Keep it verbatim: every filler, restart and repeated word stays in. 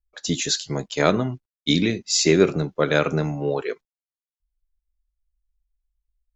Арктическим океаном или Северным полярным морем.